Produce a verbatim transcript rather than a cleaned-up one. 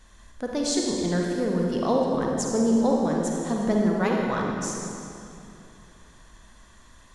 But they shouldn't interfere with the old ones when the old ones have been the right ones.